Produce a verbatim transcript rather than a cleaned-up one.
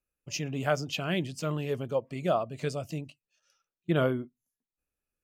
opportunity hasn't changed. It's only ever got bigger because I think, you know,